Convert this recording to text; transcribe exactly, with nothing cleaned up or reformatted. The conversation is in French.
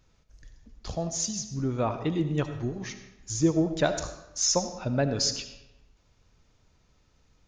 trente-six boulevard Elémir Bourges, zéro quatre, cent à Manosque